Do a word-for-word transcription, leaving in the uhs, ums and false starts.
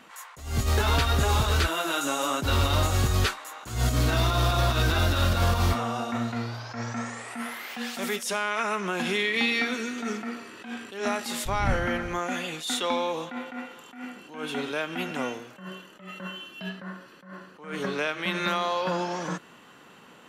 Every time I hear you, it lights a fire in my soul. Would you let me know? Will you let me know?